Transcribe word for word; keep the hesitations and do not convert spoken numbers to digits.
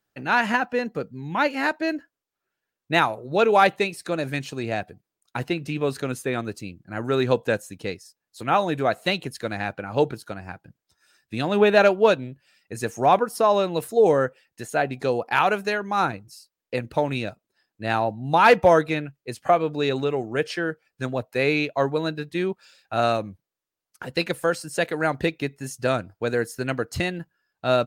not happen, but might happen. Now, what do I think is going to eventually happen? I think Deebo's going to stay on the team, and I really hope that's the case. So not only do I think it's going to happen, I hope it's going to happen. The only way that it wouldn't is if Robert Saleh and LaFleur decide to go out of their minds and pony up. Now, my bargain is probably a little richer than what they are willing to do. Um, I think a first and second round pick get this done, whether it's the number ten uh,